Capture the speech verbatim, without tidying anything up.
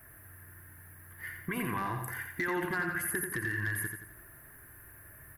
Meanwhile, the old man persisted in his